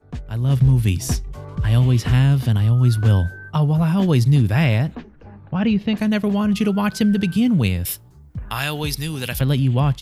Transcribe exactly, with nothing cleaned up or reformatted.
I love movies. I always have and I always will. Oh, well, I always knew that. Why do you think I never wanted you to watch them to begin with? I always knew that if I let you watch